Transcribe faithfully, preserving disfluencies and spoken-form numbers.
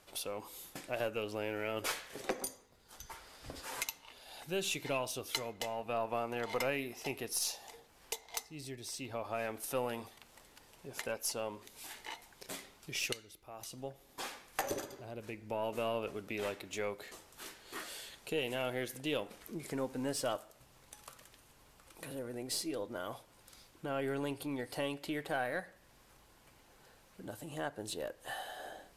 So I had those laying around. This you could also throw a ball valve on there, but I think it's, it's easier to see how high I'm filling if that's um, as short as possible. If I had a big ball valve, it would be like a joke. Okay, now here's the deal. You can open this up because everything's sealed now. Now you're linking your tank to your tire, but nothing happens yet.